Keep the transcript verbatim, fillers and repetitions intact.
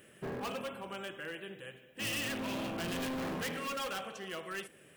All of them commonly buried and dead. He-ho, and in it, they grew an old apple tree over his